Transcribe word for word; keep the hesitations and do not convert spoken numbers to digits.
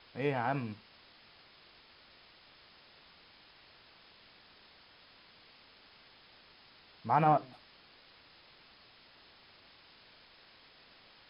ايه يا عم؟ معانا.